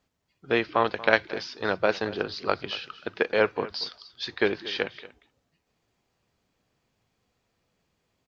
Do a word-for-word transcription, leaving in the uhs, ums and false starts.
They found a cactus in a passenger's luggage at the airport's security check.